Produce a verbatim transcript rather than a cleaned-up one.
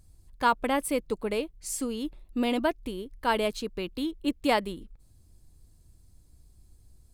कापडाचे तुकडे, सुई, मेणबत्ती, काड्याची पेटी इत्यादी.